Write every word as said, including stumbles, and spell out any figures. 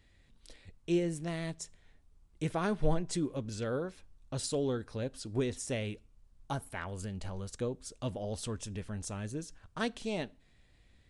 is that if I want to observe a solar eclipse with, say, a thousand telescopes of all sorts of different sizes, I can't